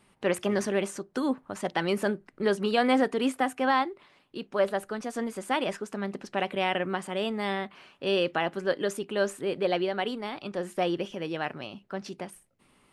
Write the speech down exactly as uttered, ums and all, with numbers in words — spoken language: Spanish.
Pero es que no solo eres tú, o sea, también son los millones de turistas que van y pues las conchas son necesarias justamente pues para crear más arena, eh, para pues lo- los ciclos de, de la vida marina, entonces de ahí dejé de llevarme conchitas.